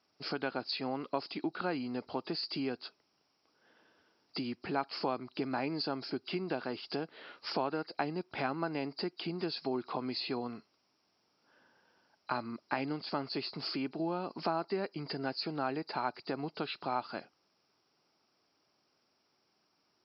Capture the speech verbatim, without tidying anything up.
Föderation auf die Ukraine protestiert. Die Plattform Gemeinsam für Kinderrechte fordert eine permanente Kindeswohlkommission. Am einundzwanzigsten Februar war der internationale Tag der Muttersprache.